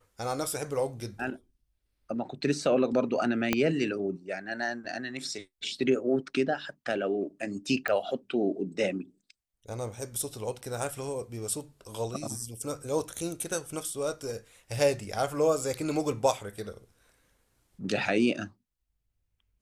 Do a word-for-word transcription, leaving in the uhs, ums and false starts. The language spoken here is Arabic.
انا عن نفسي احب العود جدا. انا اما كنت لسه اقول لك برضو انا ميال للعود، يعني انا انا نفسي اشتري عود كده حتى لو انتيكا واحطه قدامي. انا بحب صوت العود كده، عارف اللي هو بيبقى صوت اه. غليظ، وفي نفس اللي هو تخين كده، وفي نفس الوقت هادي، عارف اللي هو زي كأنه موج البحر كده. دي حقيقة.